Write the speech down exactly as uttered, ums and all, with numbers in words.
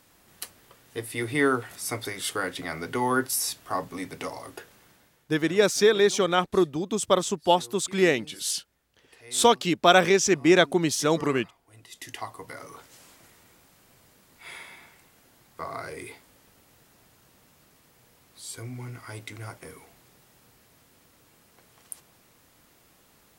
If you hear something scratching on the door, it's probably the dog. Deveria selecionar produtos para supostos clientes. Só que, para receber a comissão prometida, to Taco Bell. By someone I do not know.